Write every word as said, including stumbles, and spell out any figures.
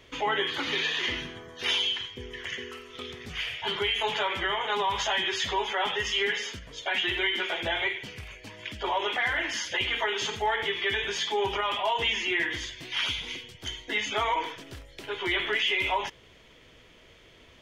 Ordered stupidity. I'm grateful to have grown alongside the school throughout these years, especially during the pandemic. To all the parents, thank you for the support you've given the school throughout all these years. Please know that we appreciate all